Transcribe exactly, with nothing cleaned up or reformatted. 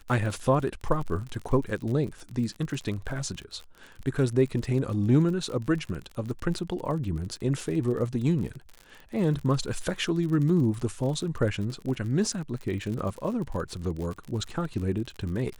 I have thought it proper to quote at length these interesting passages, because they contain a luminous abridgment of the principal arguments in favor of the Union, and must effectually remove the false impressions which a misapplication of other parts of the work was calculated to make.